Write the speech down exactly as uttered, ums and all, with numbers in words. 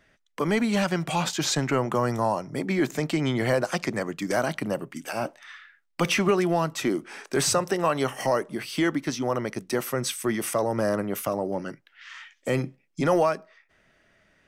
But maybe you have imposter syndrome going on. Maybe you're thinking in your head, I could never do that. I could never be that. But you really want to. There's something on your heart. You're here because you want to make a difference for your fellow man and your fellow woman. And you know what?